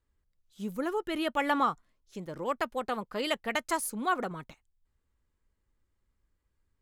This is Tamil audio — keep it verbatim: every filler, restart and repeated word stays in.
இவ்வளவு பெரிய பள்ளமா? இந்த ரோட்ட போட்டவன் கைல கிடைச்சா சும்மா விட மாட்டேன்.